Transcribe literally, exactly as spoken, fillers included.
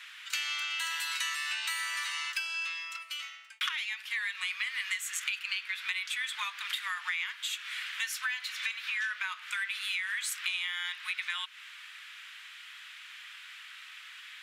Hi, I'm Karen Lehman, and this is Acre and Acres Miniatures. Welcome to our ranch. This ranch has been here about thirty years, and we developed